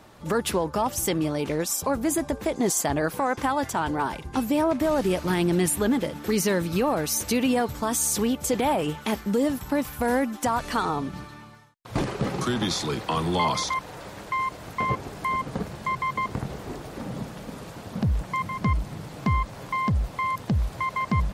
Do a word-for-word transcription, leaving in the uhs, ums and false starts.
virtual golf simulators, or visit the fitness center for a Peloton ride. Availability at Langham is limited. Reserve your Studio Plus suite today at live preferred dot com. Previously on Lost.